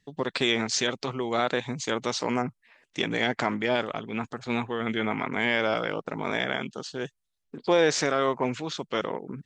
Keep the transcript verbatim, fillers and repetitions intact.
porque en ciertos lugares, en ciertas zonas, tienden a cambiar. Algunas personas juegan de una manera, de otra manera, entonces puede ser algo confuso, pero